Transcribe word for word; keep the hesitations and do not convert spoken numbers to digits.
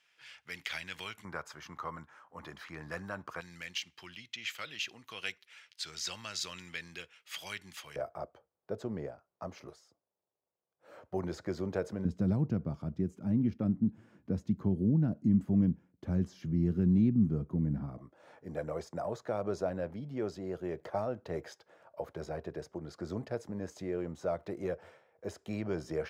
Wenn keine Wolken dazwischen kommen und in vielen Ländern brennen Menschen politisch völlig unkorrekt zur Sommersonnenwende Freudenfeuer ab. Dazu mehr am Schluss. Bundesgesundheitsminister Lauterbach hat jetzt eingestanden, dass die Corona-Impfungen teils schwere Nebenwirkungen haben. In der neuesten Ausgabe seiner Videoserie Karl-Text auf der Seite des Bundesgesundheitsministeriums sagte er, es gebe sehr